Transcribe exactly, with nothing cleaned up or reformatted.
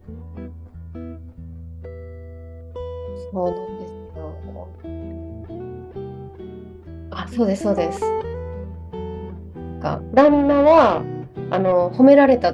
そうなんですよ。あ、そうですそうです。か、旦那は、あの、褒められた